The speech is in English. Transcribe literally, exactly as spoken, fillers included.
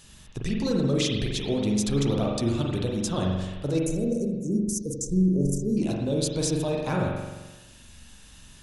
The people in the motion picture audience total about two hundred any time, but they turn in groups of two or three at no specified hour.